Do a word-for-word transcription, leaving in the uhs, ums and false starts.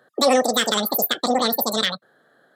vengono utilizzati dall'anestesista per indurre l'anestesia generale.